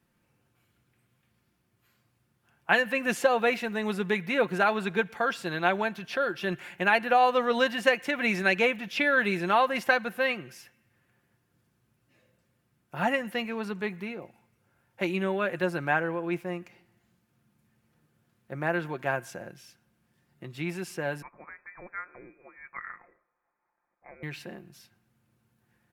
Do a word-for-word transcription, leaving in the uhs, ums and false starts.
I didn't think the salvation thing was a big deal because I was a good person and I went to church and, and I did all the religious activities and I gave to charities and all these type of things. I didn't think it was a big deal. Hey, you know what? It doesn't matter what we think. It matters what God says. And Jesus says, your sins.